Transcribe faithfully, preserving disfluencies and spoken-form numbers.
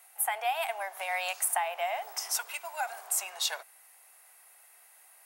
Sunday, and we're very excited. So people who haven't seen the show,